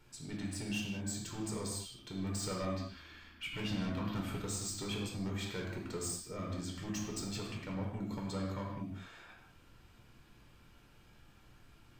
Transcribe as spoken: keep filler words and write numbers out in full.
des Medizinischen Instituts aus dem Münsterland sprechen ja doch dafür, dass es durchaus eine Möglichkeit gibt, dass äh, diese Blutspritze nicht auf die Klamotten gekommen sein konnten.